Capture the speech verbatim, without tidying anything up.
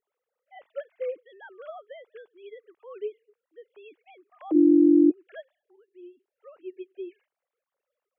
That could save the number of vessels needed to police the seas and could be prohibitive.